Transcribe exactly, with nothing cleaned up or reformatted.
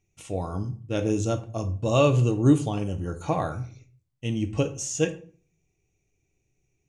platform that is up above the roofline of your car, and you put six